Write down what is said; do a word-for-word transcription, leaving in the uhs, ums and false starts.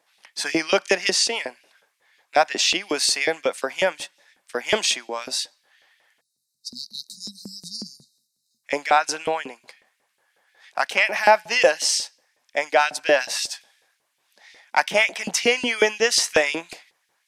So he looked at his sin. Not that she was sin, but for him, for him she was. And God's anointing. I can't have this and God's best. I can't continue in this thing